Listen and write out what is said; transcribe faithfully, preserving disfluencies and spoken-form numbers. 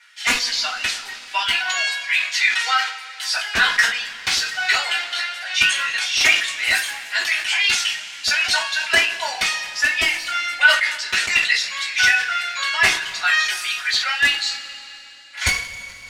Exercise for five, four, three, two, one. Some alchemy, some gold, a cheeky bit of Shakespeare, and a cake. So it's on to play for. So yes, welcome to the Good Listening To Show. Your life and times will be prescribed.